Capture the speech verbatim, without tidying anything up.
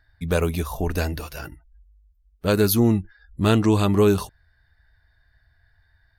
برای خوردن دادن. بعد از اون من رو همراه خ...